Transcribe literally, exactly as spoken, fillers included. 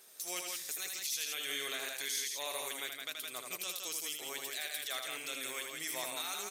volt, ez nekik is egy nagyon jó lehetőség arra, hogy meg be tudnak mutatkozni, hogy el tudják mondani, hogy mi van náluk,